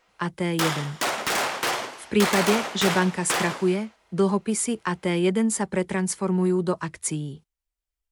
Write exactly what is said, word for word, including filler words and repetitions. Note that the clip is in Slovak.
á té jeden. V prípade, že banka skrachuje, dlhopisy á té jeden sa pretransformujú do akcií.